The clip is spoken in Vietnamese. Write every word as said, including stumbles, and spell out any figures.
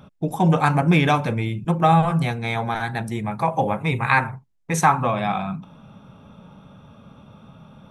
cũng không được ăn bánh mì đâu, tại vì lúc đó nhà nghèo mà làm gì mà có ổ bánh mì mà ăn. Cái xong rồi ờ,